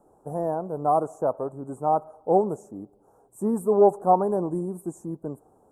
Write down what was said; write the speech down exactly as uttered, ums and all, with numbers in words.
hand and not a shepherd, who does not own the sheep, sees the wolf coming and leaves the sheep in